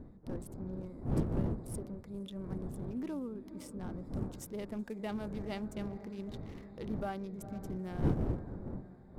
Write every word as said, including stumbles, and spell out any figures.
То есть они типа, с этим кринжем они заигрывают, и с нами в том числе, там, когда мы объявляем тему кринж, либо они действительно